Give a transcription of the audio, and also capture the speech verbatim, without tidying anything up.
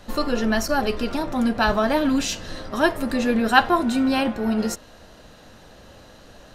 Il faut que je m'assoie avec quelqu'un pour ne pas avoir l'air louche. Rock veut que je lui rapporte du miel pour une de ses...